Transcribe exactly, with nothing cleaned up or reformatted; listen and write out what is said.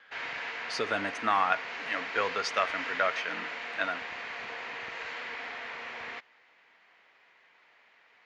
So then it's not, you know, build this stuff in production and then